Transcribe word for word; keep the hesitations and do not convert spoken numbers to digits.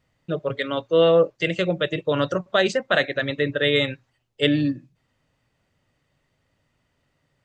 No, porque no todo, tienes que competir con otros países para que también te entreguen el,